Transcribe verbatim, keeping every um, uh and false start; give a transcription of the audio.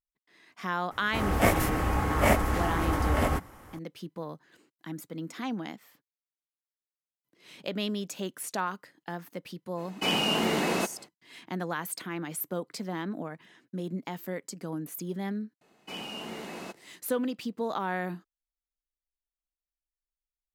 how I'm feeling about what I am doing and the people I'm spending time with. It made me take stock of the people first and the last time I spoke to them or made an effort to go and see them. So many people are